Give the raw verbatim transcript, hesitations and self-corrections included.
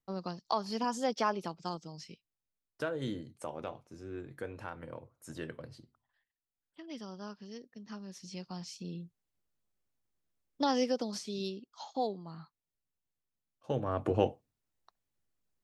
哦，没关系。哦，所以他是在家里找不到的东西，家里找得到，只是跟他没有直接的关系。家里找得到，可是跟他没有直接关系。那这个东西厚吗？厚吗？不厚，